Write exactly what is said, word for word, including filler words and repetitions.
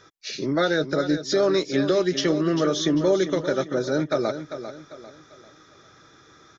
In varie tradizioni il dodici è un numero simbolico che rappresenta la